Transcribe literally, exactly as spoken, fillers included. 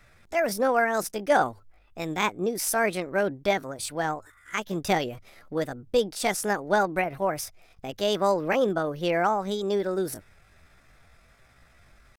There was nowhere else to go, and that new sergeant rode devilish well, I can tell you, with a big chestnut well-bred horse that gave old Rainbow here all he knew to lose him.